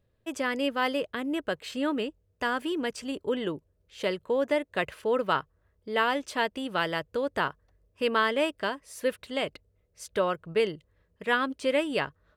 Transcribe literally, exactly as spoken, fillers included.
जाने वाले अन्य पक्षियों में तावी मछली उल्लू, शल्कोदर कठफोड़वा, लाल छाती वाला तोता, हिमालय का स्विफ़्टलेट, स्टॉर्क बिल, रामचिरैया